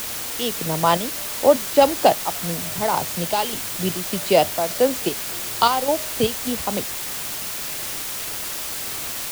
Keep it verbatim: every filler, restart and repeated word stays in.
एक न मानी और जमकर अपनी भड़ास निकाली बीडीसी चेयरपर्सन के आरोप से कि हमें